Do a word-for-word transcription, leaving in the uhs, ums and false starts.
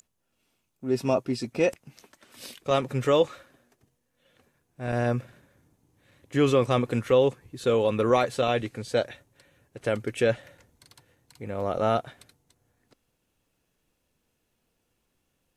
Really smart piece of kit. Climate control. Um, dual zone climate control. So on the right side you can set a temperature, you know, like that.